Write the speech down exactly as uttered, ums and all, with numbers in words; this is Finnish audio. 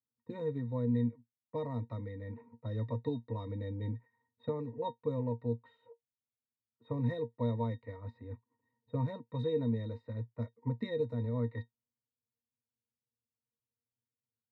työhyvinvoinnin parantaminen tai jopa tuplaaminen, niin se on loppujen lopuksi se on helppo ja vaikea asia. Se on helppo siinä mielessä, että me tiedetään jo oikeasti